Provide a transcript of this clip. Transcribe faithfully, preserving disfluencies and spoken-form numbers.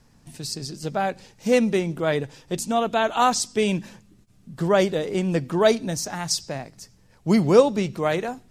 It's about him being greater. It's not about us being greater in the greatness aspect. We will be greater.